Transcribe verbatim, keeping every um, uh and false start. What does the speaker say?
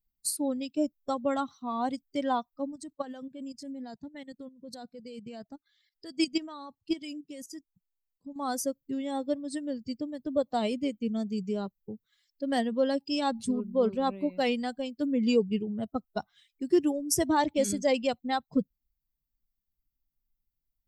सोने का इतना बड़ा हार इतने लाख का मुझे पलंग के नीचे मिला था, मैंने तो उनको जाके दे दिया था। तो दीदी मैं आपकी रिंग कैसे घुमा सकती हूँ, या अगर मुझे मिलती तो मैं तो बता ही देती ना दीदी आपको। तो मैंने बोला कि आप झूठ झूठ बोल बोल रहे हो, आपको रही है। कहीं ना कहीं तो मिली होगी रूम में पक्का, क्योंकि रूम से बाहर कैसे हम्म। जाएगी, अपने आप खुद